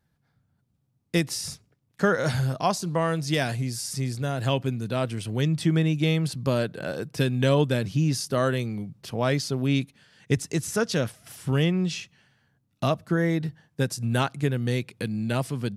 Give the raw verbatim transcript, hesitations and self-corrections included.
it's uh, Austin Barnes. Yeah, he's he's not helping the Dodgers win too many games, but uh, to know that he's starting twice a week, it's it's such a fringe upgrade that's not going to make enough of a